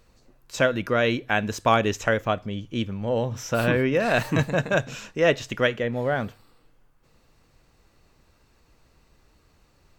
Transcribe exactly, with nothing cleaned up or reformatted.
totally great, and the spiders terrified me even more. So yeah, yeah, just a great game all round.